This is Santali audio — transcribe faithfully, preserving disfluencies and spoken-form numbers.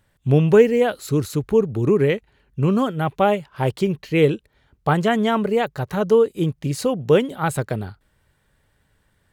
ᱢᱩᱢᱵᱟᱭ ᱨᱮᱭᱟᱜ ᱥᱩᱨᱥᱩᱯᱩᱨ ᱵᱩᱨᱩ ᱨᱮ ᱱᱩᱱᱟᱹᱜ ᱱᱟᱯᱟᱭ ᱦᱟᱭᱠᱤᱝ ᱴᱨᱮᱞ ᱯᱟᱸᱡᱟ ᱧᱟᱢ ᱨᱮᱭᱟᱜ ᱠᱟᱛᱷᱟ ᱫᱚ ᱤᱧ ᱛᱤᱥᱦᱚᱸ ᱵᱟᱹᱧ ᱟᱸᱥ ᱟᱠᱟᱱᱟ ᱾